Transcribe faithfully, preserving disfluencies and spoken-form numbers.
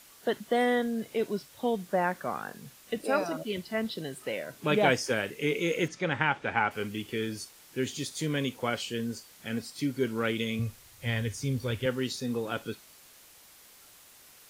but then it was pulled back on. It sounds yeah. like the intention is there. Like yes. I said, it, it, it's going to have to happen because there's just too many questions, and it's too good writing, and it seems like every single episode